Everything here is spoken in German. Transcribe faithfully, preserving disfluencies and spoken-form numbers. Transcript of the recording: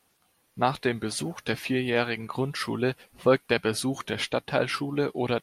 Nach dem Besuch der vierjährigen Grundschule folgt der Besuch der Stadtteilschule oder